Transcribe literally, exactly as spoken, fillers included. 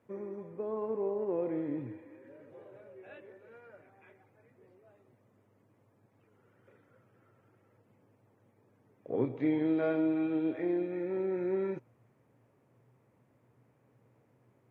ضرري قتل الإنسان